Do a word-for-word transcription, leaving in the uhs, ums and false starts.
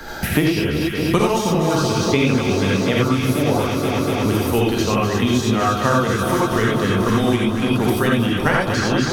efficient, but also more sustainable than ever before, with a focus on reducing our carbon footprint and promoting eco-friendly practices.